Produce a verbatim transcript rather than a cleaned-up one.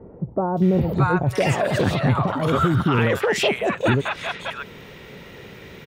Five minutes. Five minutes. I appreciate it. You look